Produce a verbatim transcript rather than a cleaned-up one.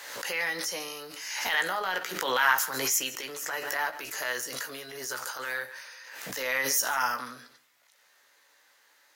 parenting. And I know a lot of people laugh when they see things like that because in communities of color, there's um,